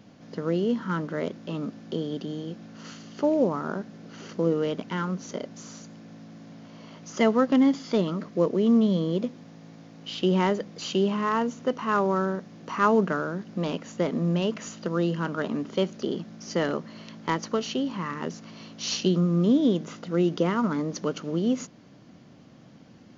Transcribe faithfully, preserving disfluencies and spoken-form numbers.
three hundred eighty-four fluid ounces. So we're going to think what we need. She has she has the power powder mix that makes three hundred fifty. So that's what she has. She needs three gallons, which we